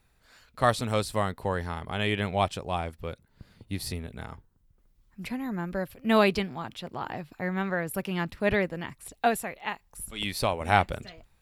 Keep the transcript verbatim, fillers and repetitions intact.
Carson Hocevar and Corey Haim. I know you didn't watch it live, but you've seen it now. I'm trying to remember if... No, I didn't watch it live. I remember I was looking on Twitter the next... Oh, sorry, X. Well, you saw what happened.